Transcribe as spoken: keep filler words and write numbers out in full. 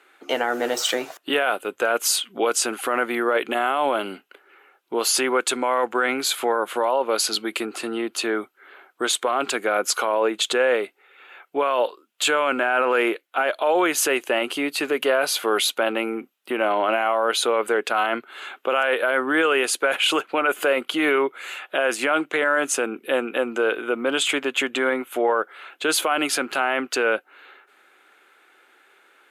in our ministry. Yeah, that that's what's in front of you right now, and we'll see what tomorrow brings for, for all of us as we continue to respond to God's call each day. Well, Joe and Natalie, I always say thank you to the guests for spending, you know, an hour or so of their time. But I, I really especially want to thank you as young parents and, and, and the, the ministry that you're doing for just finding some time to